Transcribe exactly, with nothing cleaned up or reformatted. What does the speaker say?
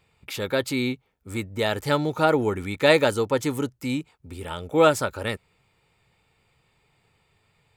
शिक्षकाची विद्यार्थ्यांमुखार व्हडविकाय गाजोवपाची वृत्ती भिरांकूळ आसा खरेंच.